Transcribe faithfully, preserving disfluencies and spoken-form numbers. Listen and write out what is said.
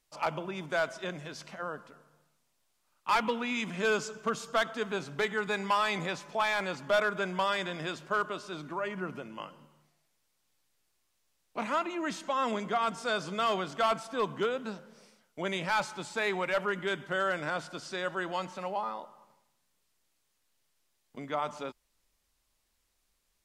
I believe that's in his character. I believe his perspective is bigger than mine, his plan is better than mine, and his purpose is greater than mine. But how do you respond when God says no? Is God still good when he has to say what every good parent has to say every once in a while? When God says